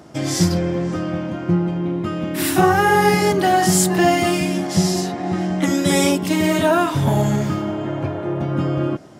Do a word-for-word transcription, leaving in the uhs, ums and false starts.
Find a space and make it a home.